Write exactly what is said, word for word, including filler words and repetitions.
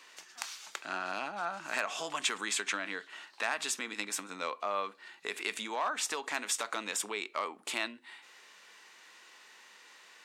Uh, I had a whole bunch of research around here. That just made me think of something, though, of if, if you are still kind of stuck on this, wait, oh, can